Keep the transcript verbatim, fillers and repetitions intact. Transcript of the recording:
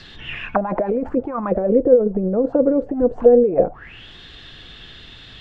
Ανακαλύφθηκε ο μεγαλύτερος δεινόσαυρος στην Αυστραλία.